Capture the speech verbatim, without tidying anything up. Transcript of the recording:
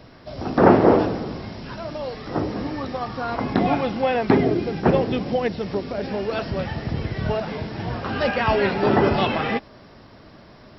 I don't know who was on top, who was winning, because since we don't do points in professional wrestling, but I think Al was a little bit up.